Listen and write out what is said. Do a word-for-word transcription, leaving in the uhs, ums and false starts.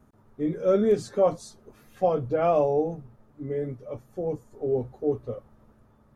In earlier Scots "fardell" meant a fourth or a quarter.